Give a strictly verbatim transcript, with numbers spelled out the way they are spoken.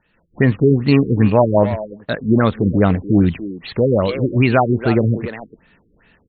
since Disney is involved, uh, you know it's going to be on a huge scale. He's obviously going to have to